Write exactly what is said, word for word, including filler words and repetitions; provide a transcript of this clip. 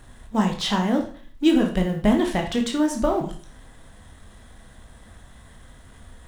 Why, child, you have been a benefactor to us both.